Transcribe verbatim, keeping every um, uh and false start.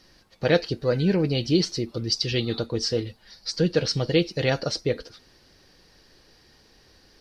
В порядке планирования действий по достижению такой цели стоит рассмотреть ряд аспектов.